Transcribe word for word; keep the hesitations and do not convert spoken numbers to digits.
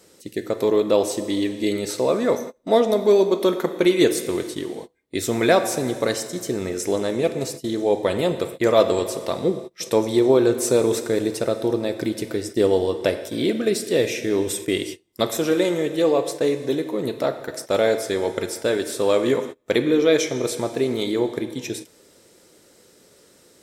которую дал себе Евгений Соловьев, можно было бы только приветствовать его, изумляться непростительной злонамеренности его оппонентов и радоваться тому, что в его лице русская литературная критика сделала такие блестящие успехи. Но, к сожалению, дело обстоит далеко не так, как старается его представить Соловьев при ближайшем рассмотрении его критических